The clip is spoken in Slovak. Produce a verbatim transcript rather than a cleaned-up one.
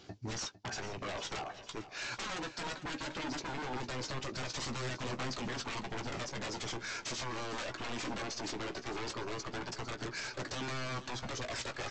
Dnes, ak sa nedá rozprávať. Ale to bude tak, ktorým začne minulý udalosť toho, čo teraz to sa deje ako na ukrajinskom Bielsku, alebo povedzme na Gaze, čo sú, čo sú najaktuálnejšie udalosti, sú také vojensko-politického charakteru, tak tam to skutočne až také